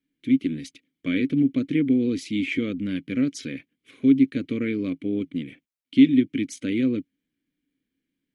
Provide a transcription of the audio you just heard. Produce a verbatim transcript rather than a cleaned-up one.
действительность, поэтому потребовалась еще одна операция, в ходе которой лапу отняли. Келли предстояло